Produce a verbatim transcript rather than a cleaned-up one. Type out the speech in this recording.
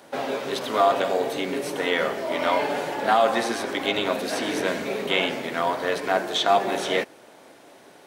Just throughout the whole team, it's there, you know. Now this is the beginning of the season game, you know. There's not the sharpness yet.